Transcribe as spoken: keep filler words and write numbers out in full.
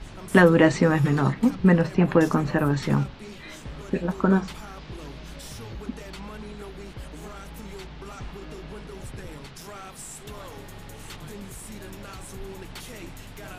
la duración es menor, ¿no? Menos tiempo de conservación. ¿Sí los conoces?